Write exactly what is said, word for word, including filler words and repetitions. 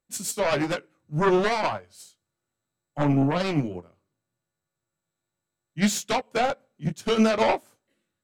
society that relies on rainwater. You stop that, you turn that off,